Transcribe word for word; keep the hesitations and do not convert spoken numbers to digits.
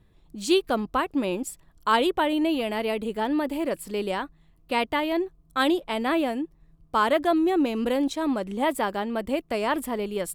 जी compartments आळीपाळीने येणाऱ्या ढिगांमध्ये रचलेल्या कॅटआयन आणि ॲनायन पारगम्य मेम्ब्रेनच्या मधल्या जागांमध्ये तयार झालेली असतात.